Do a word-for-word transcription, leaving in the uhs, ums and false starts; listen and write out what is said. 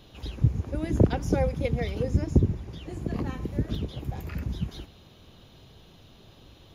Who is, I'm sorry we can't hear you. Who's this? This is the factor.